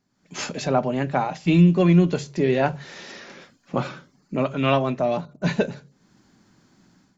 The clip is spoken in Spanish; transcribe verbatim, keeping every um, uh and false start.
Se la ponían cada cinco minutos, tío, ya. Buah, no, no la aguantaba.